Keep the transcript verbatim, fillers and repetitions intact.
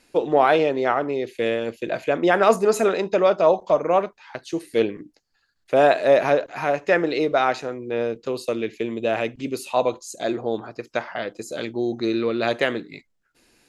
ذوق معين يعني في في الافلام، يعني قصدي مثلا انت دلوقتي اهو قررت هتشوف فيلم، فهتعمل ايه بقى عشان توصل للفيلم ده؟ هتجيب اصحابك تسألهم، هتفتح تسأل جوجل، ولا هتعمل ايه؟